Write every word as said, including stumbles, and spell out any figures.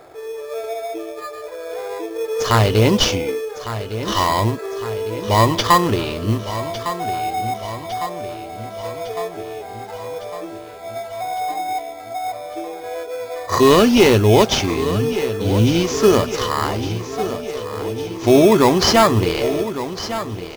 采莲曲，采莲唐，采莲王昌龄，王昌龄，王昌龄，王昌龄，王昌龄。荷叶罗裙，一色裁，芙蓉向脸，芙蓉向脸。